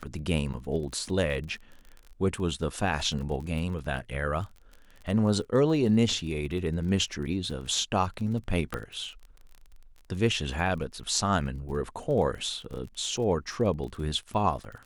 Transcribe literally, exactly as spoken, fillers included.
for the game of Old Sledge, which was the fashionable game of that era, and was early initiated in the mysteries of stalking the papers. The vicious habits of Simon were, of course, a sore trouble to his father,